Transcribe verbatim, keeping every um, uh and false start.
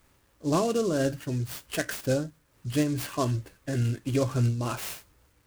Allow the lad from Chexter, James Hunt and Johann Mas.